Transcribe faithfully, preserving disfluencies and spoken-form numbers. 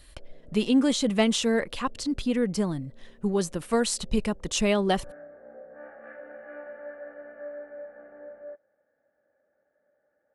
The English adventurer Captain Peter Dillon, who was the first to pick up the trail left